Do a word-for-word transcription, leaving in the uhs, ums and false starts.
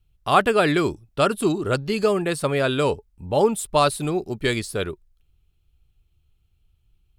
ఆటగాళ్ళు తరచూ రద్దీగా ఉండే సమయాల్లో బౌన్స్ పాస్ను ఉపయోగిస్తారు.